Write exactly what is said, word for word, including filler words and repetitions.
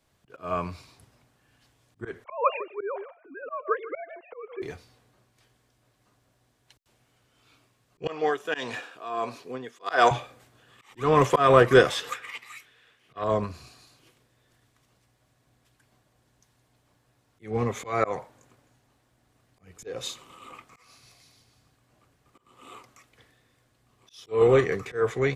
um, grit. Yeah. One more thing, um, when you file, you don't want to file like this. Um, you want to file like this. Slowly and carefully.